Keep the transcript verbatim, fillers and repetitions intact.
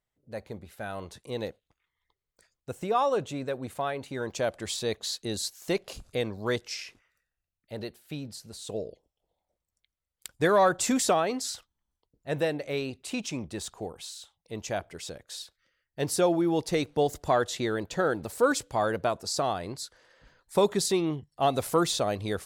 that can be found in it. The theology that we find here in chapter six is thick and rich, and it feeds the soul. There are two signs and then a teaching discourse in chapter six. And so we will take both parts here in turn. The first part about the signs, focusing on the first sign here,